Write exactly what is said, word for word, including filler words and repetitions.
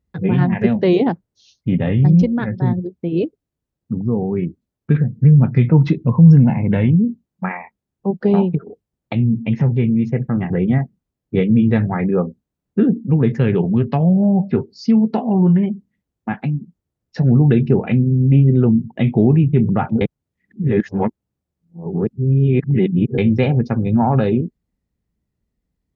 Đấy, mà hàng hài thực không? tế à? Thì đấy, Hàng trên mạng nói và chung hàng thực tế. đúng rồi. Tức là nhưng mà cái câu chuyện nó không dừng lại ở đấy, mà Ok. nó kiểu anh anh sau khi anh đi xem căn nhà đấy nhá, thì anh đi ra ngoài đường. Tức là lúc đấy trời đổ mưa to, kiểu siêu to luôn đấy. Mà anh trong một lúc đấy kiểu anh đi lùng anh cố đi thêm một đoạn nữa để xuống, để ý anh rẽ vào trong cái ngõ đấy.